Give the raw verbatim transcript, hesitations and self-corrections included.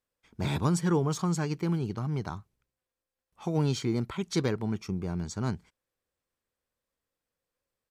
매번 새로움을 선사하기 때문이기도 합니다. 허공이 실린 팔 집 앨범을 준비하면서는